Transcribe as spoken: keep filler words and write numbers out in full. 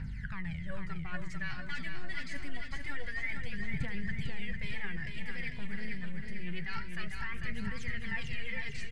രോഗം ബാധിച്ചത്. പതിമൂന്ന് ലക്ഷത്തി മുപ്പത്തി ഒൻപതിനായിരത്തി ഇരുന്നൂറ്റി അൻപത്തി ഏഴ് പേരാണ് ഇതുവരെ കോവിഡിൽ നിന്ന് മുക്തി നേടിയത്. സംസ്ഥാനത്തെ വിവിധ ജില്ലകളിലെ ഏഴ് ലക്ഷത്തി